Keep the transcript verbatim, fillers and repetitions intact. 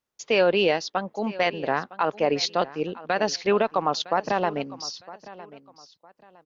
teories van comprendre el que Aristòtil va descriure com els quatre elements.